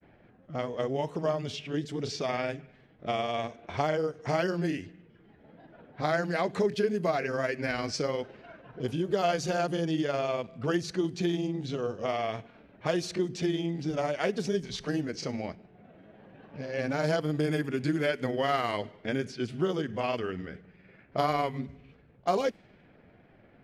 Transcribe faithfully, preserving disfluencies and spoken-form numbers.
I, I walk around the streets with a sign, uh, hire, hire me. Hire me. I'll coach anybody right now. So if you guys have any uh, grade school teams or uh, high school teams, and I, I just need to scream at someone. And I haven't been able to do that in a while, and it's, it's really bothering me. Um, I like